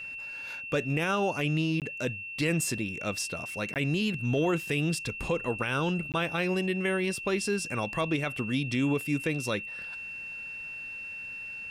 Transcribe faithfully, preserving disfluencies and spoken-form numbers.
But now I need a density of stuff. Like, I need more things to put around my island in various places, and I'll probably have to redo a few things. Like,